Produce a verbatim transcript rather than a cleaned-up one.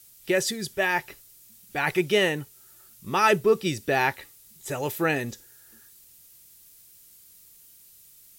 Guess who's back? Back again. My bookie's back. Tell a friend.